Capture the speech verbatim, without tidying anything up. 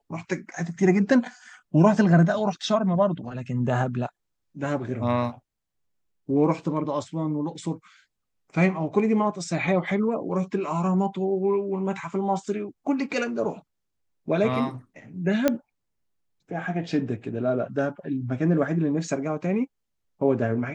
رحت حتت كتيره جدا، ورحت الغردقه ورحت شرم برضه، ولكن دهب لا، دهب غيرهم. اه. ورحت برضه اسوان والاقصر، فاهم؟ او كل دي مناطق سياحيه وحلوه، ورحت الاهرامات و- والمتحف المصري وكل الكلام ده رحت. ولكن اه. دهب فيها حاجه تشدك كده. لا لا، دهب المكان الوحيد اللي نفسي ارجعه تاني هو دهب.